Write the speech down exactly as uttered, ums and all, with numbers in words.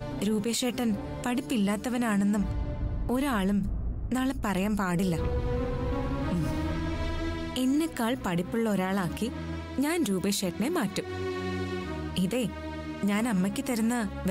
രൂപേഷേട്ടൻ പഠിപ്പില്ലാത്തവനാണെന്നും ഒരാളും നാളെ പറയാൻ പാടില്ല. എന്നെക്കാൾ പഠിപ്പുള്ള ഒരാളാക്കി ഞാൻ രൂപേഷേട്ടനെ മാറ്റും. ഇതേ ഞാൻ അമ്മയ്ക്ക് തരുന്ന